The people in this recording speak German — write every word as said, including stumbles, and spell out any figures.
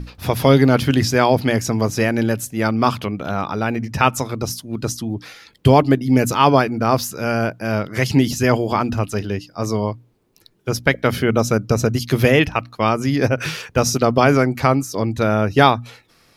verfolge natürlich sehr aufmerksam, was er in den letzten Jahren macht und äh, alleine die Tatsache, dass du, dass du dort mit ihm jetzt arbeiten darfst, äh, äh, rechne ich sehr hoch an tatsächlich. Also Respekt dafür, dass er, dass er dich gewählt hat quasi, äh, dass du dabei sein kannst und äh, ja,